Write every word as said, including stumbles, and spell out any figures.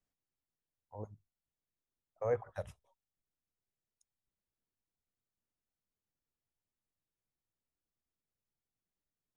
Uy, lo voy a escuchar.